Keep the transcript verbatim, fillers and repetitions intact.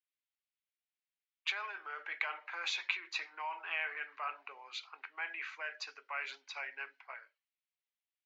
Gelimer began persecuting non-Arian Vandals, and many fled to the Byzantine Empire.